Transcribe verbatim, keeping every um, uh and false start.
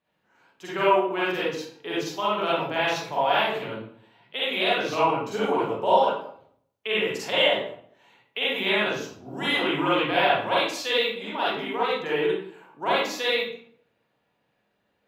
To go with its, its fundamental basketball acumen, Indiana's oh and two with a bullet in its head. Indiana's really, really bad. Wright State, you might be right, David. Wright State